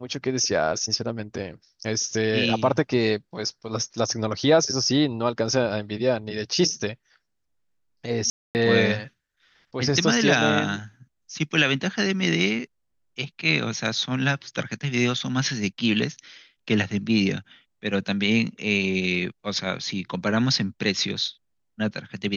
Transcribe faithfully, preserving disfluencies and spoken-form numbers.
mucho que desear, sinceramente. Este, Y aparte que, pues, pues las, las tecnologías, eso sí, no alcanza a Nvidia ni de chiste. pues Este, pues el tema estos de tienen, la... Sí, pues la ventaja de A M D es que, o sea, son las tarjetas de video son más asequibles que las de Nvidia, pero también, eh, o sea, si comparamos en precios una tarjeta de